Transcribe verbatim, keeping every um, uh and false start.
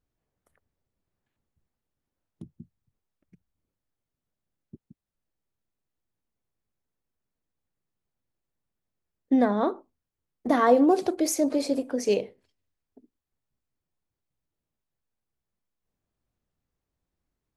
No? Dai, è molto più semplice di così.